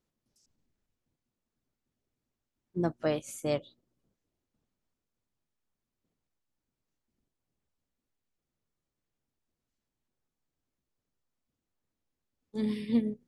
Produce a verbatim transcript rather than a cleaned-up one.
No puede ser.